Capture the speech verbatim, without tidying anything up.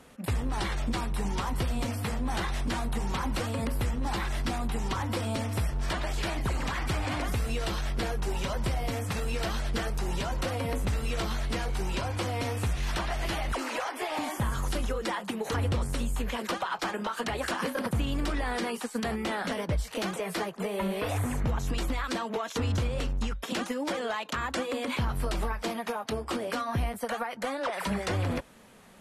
Zuma, now do my dance. Zuma, now do my dance. Zuma, now do my dance. I bet you can do my dance. Do your, now do your dance. Do your, now do your dance. Do your, now do your dance. I bet you can do your dance. Isa ako sa'yo na di mo kaya to. Sisimplihan ko pa para makagaya ka. Basta magsinim mo lang na isusundan na. But I bet you can dance like this. Watch me snap, now watch me jig. You can't do it like I did. Half of rock and a drop real quick. Go ahead to the right, then let's hit it.